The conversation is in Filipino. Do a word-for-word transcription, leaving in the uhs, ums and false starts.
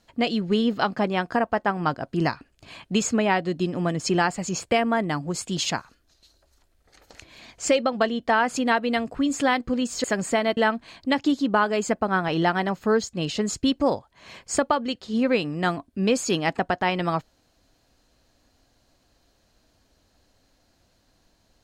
na i-waive ang kanyang karapatang mag-apila. Dismayado din umano sila sa sistema ng hustisya. Sa ibang balita, sinabi ng Queensland Police ang Senate lang nakikibagay sa pangangailangan ng First Nations people. Sa public hearing ng missing at napatay ng mga